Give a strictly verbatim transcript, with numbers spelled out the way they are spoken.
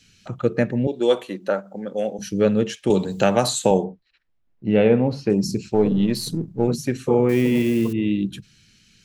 Porque o tempo mudou aqui, tá? Come- on- Choveu a noite toda e tava sol. E aí eu não sei se foi isso ou se foi, tipo,